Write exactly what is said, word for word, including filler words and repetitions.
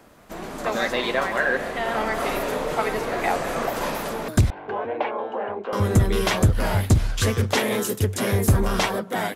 Don't work. Say you don't work. Yeah, I don't work anymore. Probably just work out. Wanna know where I'm going? Let me holler back. Check the plans, it depends. I'ma holler back.